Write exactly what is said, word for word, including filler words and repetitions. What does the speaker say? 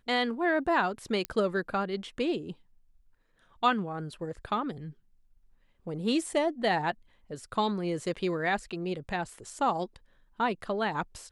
And whereabouts may Clover Cottage be? On Wandsworth Common. When he said that, as calmly as if he were asking me to pass the salt, I collapsed